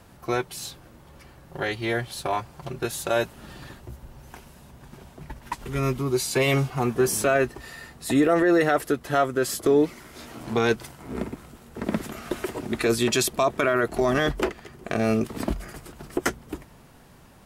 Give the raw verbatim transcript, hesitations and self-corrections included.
clips right here, so on this side. I'm gonna do the same on this side. So you don't really have to have this tool, but because you just pop it at a corner and